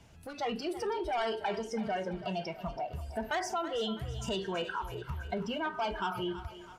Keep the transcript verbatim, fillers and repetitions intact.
which I do still enjoy, I just enjoy them in a different way. The first one being takeaway coffee. I do not buy coffee